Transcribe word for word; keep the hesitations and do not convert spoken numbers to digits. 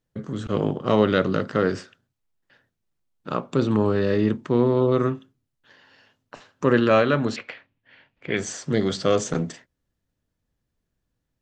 Me puso a volar la cabeza. Ah, pues me voy a ir por, por el lado de la música, que es, me gusta bastante.